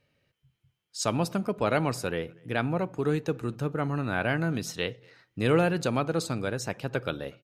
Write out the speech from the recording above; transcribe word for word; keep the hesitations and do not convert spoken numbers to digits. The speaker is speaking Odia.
ସମସ୍ତଙ୍କ ପରାମର୍ଶରେ ଗ୍ରାମର ପୁରୋହିତ ବୃଦ୍ଧ ବ୍ରାହ୍ମଣ ନାରାୟଣ ମିଶ୍ରେ ନିରୋଳାରେ ଜମାଦାର ସଙ୍ଗରେ ସାକ୍ଷାତ କଲେ ।